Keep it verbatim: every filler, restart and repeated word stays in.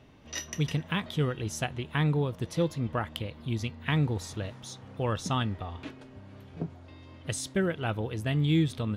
We can accurately set the angle of the tilting bracket using angle slips or a sine bar. A spirit level is then used on the